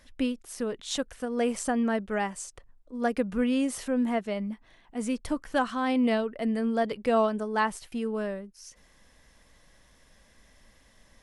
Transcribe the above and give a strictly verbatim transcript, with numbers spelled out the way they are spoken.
beat so it shook the lace on my breast, like a breeze from heaven, as he took the high note and then let it go on the last few words.